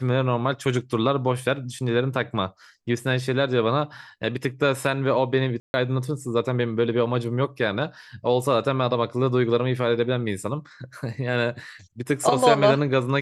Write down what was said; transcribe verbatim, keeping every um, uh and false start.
normal çocukturlar, boş ver, düşüncelerini takma gibisinden şeyler diyor bana. E, bir tık da sen ve o beni bir tık aydınlatırsın, zaten benim böyle bir amacım yok yani. Olsa zaten ben adam akıllı duygularımı ifade edebilen bir insanım. Yani bir tık Allah sosyal Allah. medyanın gazına